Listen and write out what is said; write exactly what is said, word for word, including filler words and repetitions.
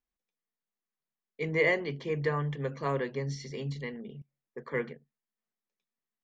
In the end it came down to MacLeod against his ancient enemy, the Kurgan.